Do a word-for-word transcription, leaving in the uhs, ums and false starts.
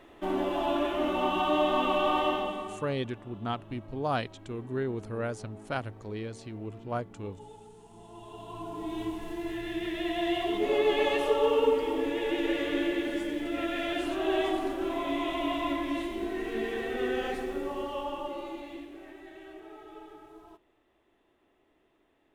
Afraid it would not be polite to agree with her as emphatically as he would have liked to have.